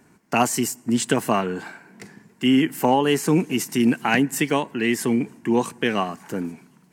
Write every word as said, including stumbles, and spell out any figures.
Das ist nicht der Fall. Die Vorlesung ist in einziger Lesung durchberaten.